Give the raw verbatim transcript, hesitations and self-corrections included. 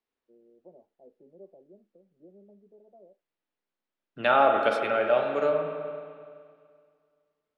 Eh, bueno, al primero caliento, viene el manguito rotador. No, porque si no el hombro.